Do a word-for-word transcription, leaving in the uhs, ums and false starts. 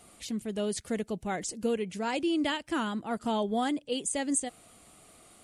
For those critical parts, go to Dryden dot com or call one eight seven seven